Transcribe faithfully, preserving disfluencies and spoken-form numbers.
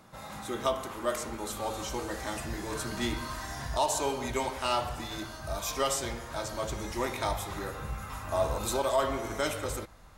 So it helped to correct some of those faulty shoulder mechanics when we go too deep. Also, we don't have the uh, stressing as much of the joint capsule here. Uh, there's a lot of argument with the bench press that